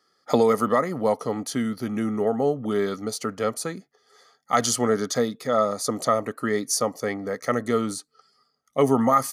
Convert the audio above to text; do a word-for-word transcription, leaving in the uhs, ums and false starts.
Hello, everybody. Welcome to The New Normal with Mister Dempsey. I just wanted to take uh, some time to create something that kind of goes over my